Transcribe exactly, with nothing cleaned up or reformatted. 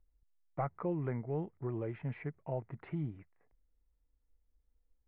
Buccolingual relationship of the teeth.